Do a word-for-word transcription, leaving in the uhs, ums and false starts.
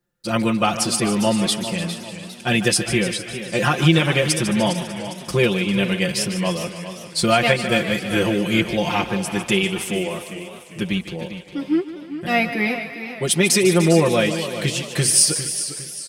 I'm going back to stay with Mum this weekend, and he disappears. He never gets to the mum. Clearly, he never gets to the mother. So I think that the whole A plot happens the day before the B plot. Mm-hmm. I agree. Which makes it even more like, because